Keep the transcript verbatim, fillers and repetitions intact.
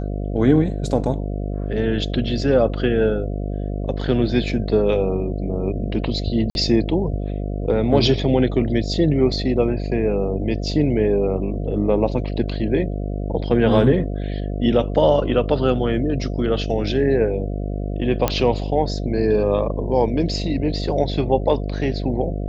Oui, oui, je t'entends. Et je te disais, après, euh, après nos études euh, de tout ce qui est lycée et tout, euh, moi j'ai Mhm. fait mon école de médecine, lui aussi il avait fait euh, médecine, mais euh, la, la faculté privée en première année. Mhm. Il a pas, il a pas vraiment aimé, du coup il a changé. Euh, il est parti en France, mais euh, bon, même si, même si on se voit pas très souvent.